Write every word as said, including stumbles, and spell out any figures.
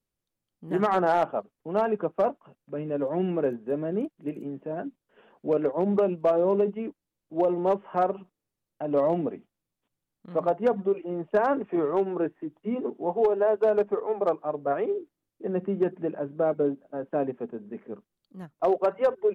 نعم. بمعنى آخر هنالك فرق بين العمر الزمني للإنسان والعمر البيولوجي والمظهر العمري. م. فقد يبدو الإنسان في عمر الستين وهو لا زال في عمر الأربعين نتيجة للأسباب السالفة الذكر. نعم. أو قد يبدو